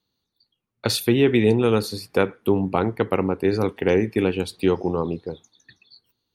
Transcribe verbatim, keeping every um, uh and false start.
Es feia evident la necessitat d'un banc que permetés el crèdit i la gestió econòmica.